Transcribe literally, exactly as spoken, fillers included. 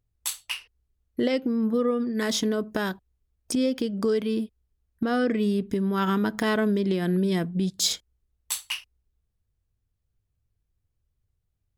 Lake Mburu National Park tye ki godi ma ori pi mwaka makato milion mia abic.